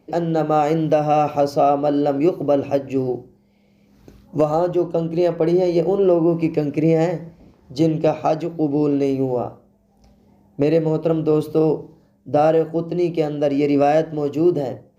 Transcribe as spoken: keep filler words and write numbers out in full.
अन्नमा इंदहा हसा मन लम युक़बल हज्जुहु, वहाँ जो कंकरियाँ पड़ी हैं ये उन लोगों की कंकरियाँ हैं जिनका हज कबूल नहीं हुआ। मेरे मोहतरम दोस्तों, दार क़ुतनी के अंदर ये रिवायत मौजूद है